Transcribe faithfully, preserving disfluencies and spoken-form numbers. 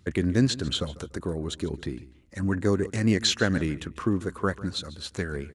had convinced himself that the girl was guilty and would go to any extremity to prove the correctness of his theory.